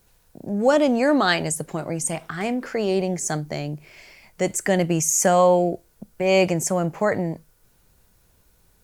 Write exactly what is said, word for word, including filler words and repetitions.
what in your mind is the point where you say, I am creating something that's going to be so big and so important